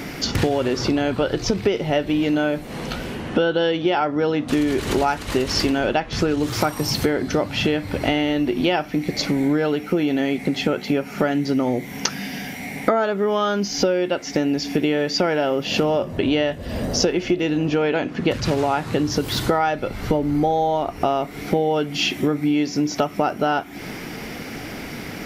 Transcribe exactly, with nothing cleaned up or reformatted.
for this, you know, but it's a bit heavy, you know. But uh, yeah, I really do like this, you know. It actually looks like a spirit dropship, and yeah, I think it's really cool, you know. You can show it to your friends and all. Alright everyone, so that's the end of this video. Sorry that it was short, but yeah, so if you did enjoy, don't forget to like and subscribe for more uh, Forge reviews and stuff like that.